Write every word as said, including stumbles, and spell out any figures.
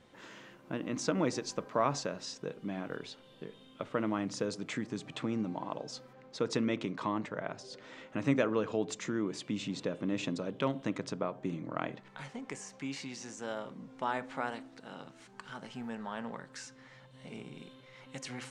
In some ways, it's the process that matters. A friend of mine says the truth is between the models. So it's in making contrasts. And I think that really holds true with species definitions. I don't think it's about being right. I think a species is a byproduct of how the human mind works. A, it's, ref